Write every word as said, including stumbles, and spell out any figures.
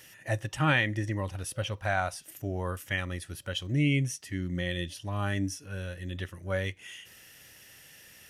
At the time, Disney World had a special pass for families with special needs to manage lines uh, in a different way.